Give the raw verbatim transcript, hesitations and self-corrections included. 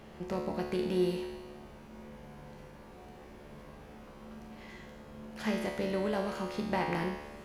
ตัวปกติดีใครจะไปรู้แล้วว่าเขาคิดแบบนั้น